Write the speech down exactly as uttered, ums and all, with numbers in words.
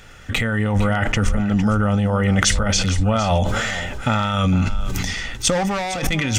carryover actor from the Murder on the Orient Express as well. Um, so overall, I think it is